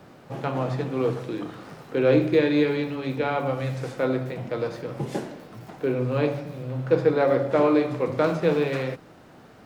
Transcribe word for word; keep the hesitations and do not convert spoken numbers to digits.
Estamos haciendo los estudios. Pero ahí quedaría bien ubicada para mientras sale esta instalación. Pero no es, nunca se le ha restado la importancia de,